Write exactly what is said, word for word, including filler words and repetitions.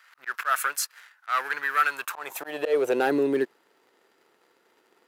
your preference. Uh, we're going to be running the twenty-three today with a nine millimeter